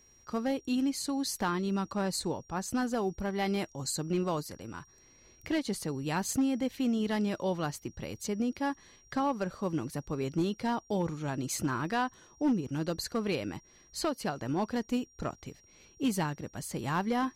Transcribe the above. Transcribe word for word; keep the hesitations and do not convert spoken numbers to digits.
ili su u stanjima koja su opasna za upravljanje osobnim vozilima. Kreće se u jasnije definiranje ovlasti predsjednika kao vrhovnog zapovjednika oružanih snaga u mirnodopsko vrijeme. Socijaldemokrati protiv. Iz Zagreba se javlja